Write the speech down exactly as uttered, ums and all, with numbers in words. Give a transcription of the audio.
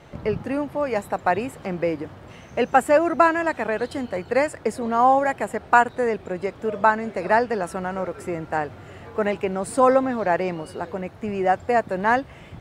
El triunfo y hasta París en bello. El paseo urbano de la carrera ochenta y tres es una obra que hace parte del proyecto urbano integral de la zona noroccidental, con el que no solo mejoraremos la conectividad peatonal,